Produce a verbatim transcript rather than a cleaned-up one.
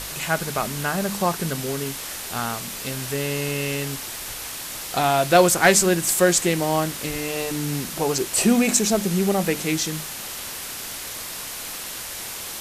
It happened about nine o'clock in the morning, um, and then uh, that was Isolated's first game on in, what was it, two weeks or something. He went on vacation.